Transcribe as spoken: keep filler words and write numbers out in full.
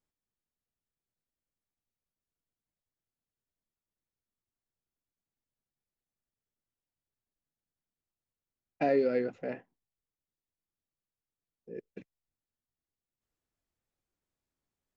ايوه ايوه فاهم.